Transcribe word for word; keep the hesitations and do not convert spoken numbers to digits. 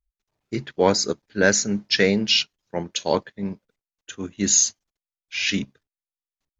It was a pleasant change from talking to his sheep.